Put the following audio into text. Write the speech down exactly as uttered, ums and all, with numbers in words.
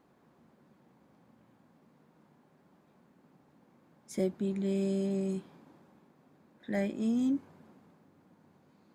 Saya pilih fly in.